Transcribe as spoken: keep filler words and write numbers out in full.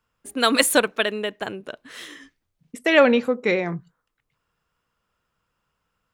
No me sorprende tanto. Este era un hijo que